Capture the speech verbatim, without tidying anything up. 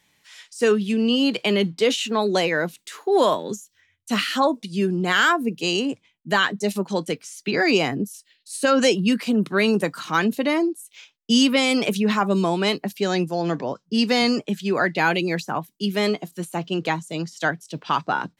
So you need an additional layer of tools to help you navigate that difficult experience so that you can bring the confidence, even if you have a moment of feeling vulnerable, even if you are doubting yourself, even if the second guessing starts to pop up.